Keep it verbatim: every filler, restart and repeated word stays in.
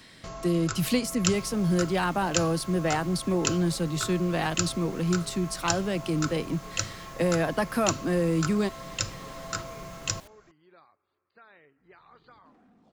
De fleste virksomheder, de arbejder også med verdensmålene, så de sytten verdensmål og hele tyve tredive-agendaen. Og der kom U N